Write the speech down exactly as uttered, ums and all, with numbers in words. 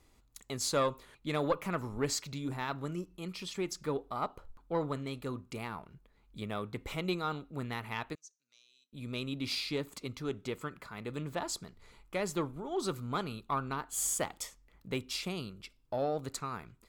And so, you know, what kind of risk do you have when the interest rates go up or when they go down? You know, depending on when that happens, you may need to shift into a different kind of investment. Guys, the rules of money are not set. They change all the time.